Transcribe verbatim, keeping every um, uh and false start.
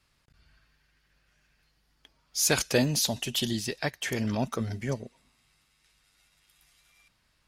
Certaines sont utilisées actuellement comme bureaux.